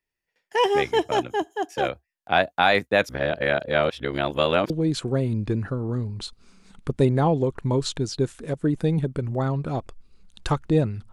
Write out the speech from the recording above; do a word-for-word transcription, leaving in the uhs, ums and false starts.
making fun of it. So I, I that's yeah, yeah, I was doing all well. Always rained in her rooms, but they now looked most as if everything had been wound up, tucked in,